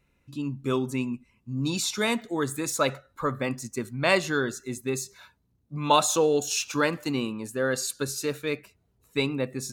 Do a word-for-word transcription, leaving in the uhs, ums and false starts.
building knee strength, or is this like preventative measures? Is this muscle strengthening? Is there a specific thing that this is